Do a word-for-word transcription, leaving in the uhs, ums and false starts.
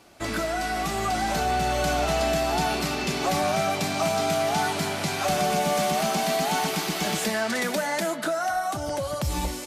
Tell me where